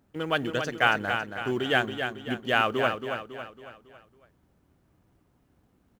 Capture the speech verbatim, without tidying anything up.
นี่มันวันหยุดราชการนะดูหรือยังหยุดยาวด้วย